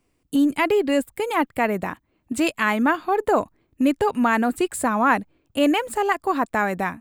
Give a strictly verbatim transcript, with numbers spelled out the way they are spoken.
ᱤᱧ ᱟᱹᱰᱤ ᱨᱟᱹᱥᱠᱟᱹᱧ ᱟᱴᱠᱟᱨ ᱮᱫᱟ ᱡᱮ ᱟᱭᱢᱟ ᱦᱚᱲ ᱫᱚ ᱱᱤᱛᱚᱜ ᱢᱟᱱᱚᱥᱤᱠ ᱥᱟᱶᱟᱨ ᱮᱱᱮᱢ ᱥᱟᱞᱟᱜ ᱠᱚ ᱦᱟᱛᱟᱣ ᱮᱫᱟ ᱾